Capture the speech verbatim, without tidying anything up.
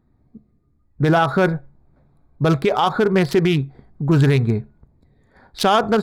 بالآخر بلکہ آخر میں سے بھی گزریں گے۔ سعد